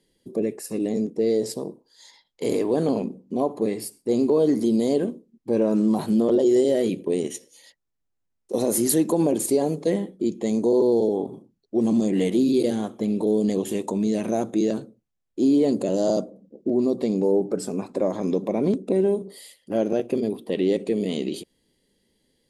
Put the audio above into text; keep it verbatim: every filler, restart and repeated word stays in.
Súper excelente eso. Eh, bueno, no, pues tengo el dinero, pero más no la idea y pues, o sea, sí soy comerciante y tengo una mueblería, tengo un negocio de comida rápida y en cada uno tengo personas trabajando para mí, pero la verdad que me gustaría que me dijeran.